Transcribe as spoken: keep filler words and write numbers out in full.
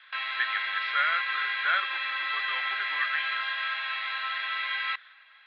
بنیامین سعد در گفتگو با دامون گلریز